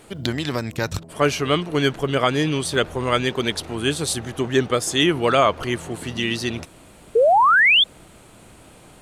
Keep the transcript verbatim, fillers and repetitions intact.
deux mille vingt-quatre. Franchement, pour une première année, nous c'est la première année qu'on a exposé, ça s'est plutôt bien passé. Voilà, après il faut fidéliser une